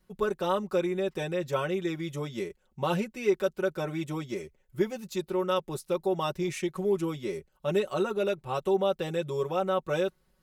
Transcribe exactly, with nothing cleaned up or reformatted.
ઉપર કામ કરીને તેને જાણી લેવી જોઈએ, માહિતી એકત્ર કરવી જોઈએ, વિવિધ ચિત્રોના પુસ્તકોમાંથી શીખવું જોઈએ અને અલગ અલગ ભાતોમાં તેને દોરવાના પ્રયત્